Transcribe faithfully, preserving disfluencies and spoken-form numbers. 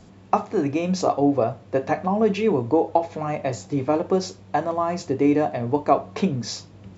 After the games are over, the technology will go offline as developers analyze the data and work out kinks